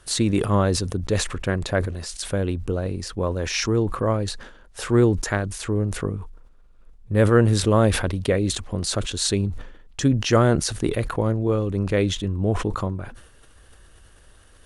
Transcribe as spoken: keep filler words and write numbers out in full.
see the eyes of the desperate antagonists fairly blaze, while their shrill cries thrilled Tad through and through. Never in his life had he gazed upon such a scene, two giants of the equine world engaged in mortal combat.